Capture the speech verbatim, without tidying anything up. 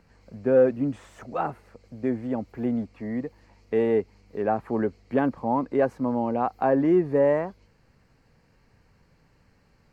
d'une soif de vie en plénitude. Et, et là, il faut le, bien le prendre. Et à ce moment-là, aller vers